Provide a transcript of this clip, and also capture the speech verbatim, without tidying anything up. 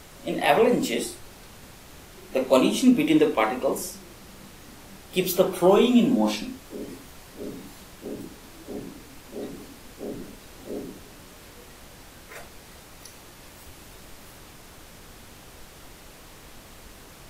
In avalanches, the collision between the particles keeps the throwing in motion.